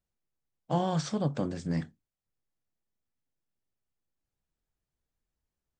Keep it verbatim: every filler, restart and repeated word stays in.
ああ、そうだったんですね。